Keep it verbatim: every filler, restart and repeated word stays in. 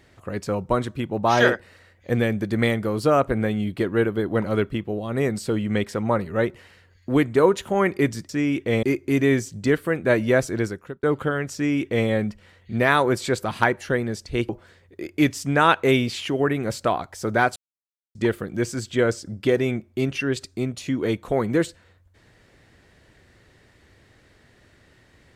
right? So a bunch of people buy sure. it, and then the demand goes up, and then you get rid of it when other people want in, so you make some money, right? With Dogecoin, it's see, and it, it is different that, yes, it is a cryptocurrency, and now it's just a hype train is taken. It's not a shorting a stock, so that's different. This is just getting interest into a coin. There's